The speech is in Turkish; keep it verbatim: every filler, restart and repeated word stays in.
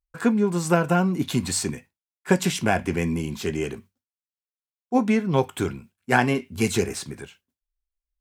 takım yıldızlardan ikincisini, kaçış merdivenini inceleyelim. Bu bir noktürn, yani gece resmidir.